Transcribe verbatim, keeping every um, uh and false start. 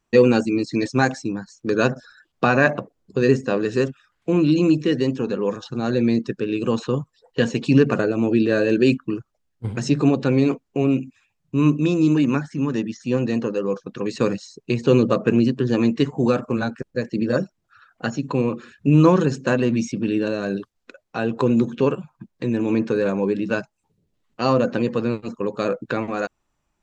de unas dimensiones máximas, ¿verdad? Para poder establecer un límite dentro de lo razonablemente peligroso y asequible para la movilidad del vehículo, Ujú. así como también un un mínimo y máximo de visión dentro de los retrovisores. Esto nos va a permitir precisamente jugar con la creatividad, así como no restarle visibilidad al, al conductor en el momento de la movilidad. Ahora también podemos colocar cámaras